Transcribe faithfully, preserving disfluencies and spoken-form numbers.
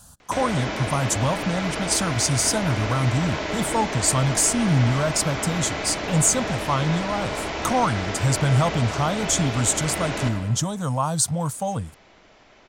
Corient provides wealth management services centered around you. They focus on exceeding your expectations and simplifying your life. Corient has been helping high achievers just like you enjoy their lives more fully.